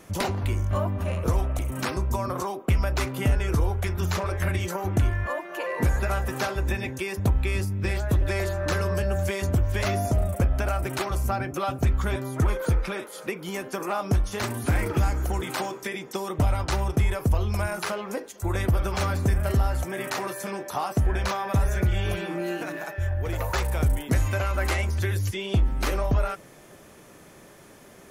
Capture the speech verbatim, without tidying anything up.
ठोके रोके मैनू कौन रोके मैं देखिया नहीं रोके तू सुन खड़ी होके मित्रा ते चलदे ने केस तो केस देश तो देश मिलो मैनू फेस टू फेस मित्रा दे कोल सारे blood they Cripps whips and clips डिग्गियां च रम चिप्स Glock forty-four तेरी तोर बारह बोर दी रफल मैं असल विच कुड़े बदमाश ते तलाश मेरी पुलिस नू खास कुड़े मामला संगीन What do you think I mean? मित्रा दा gangster scene you know what I